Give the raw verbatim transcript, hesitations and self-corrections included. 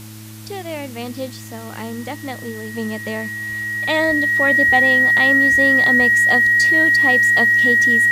to their advantage, so I'm definitely leaving it there. And for the bedding, I am using a mix of two types of K T's